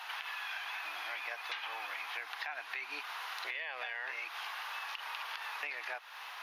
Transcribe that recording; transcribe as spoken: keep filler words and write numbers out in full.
I already got those O-rings. They're kind of biggy. Yeah, they are. Big. I think I got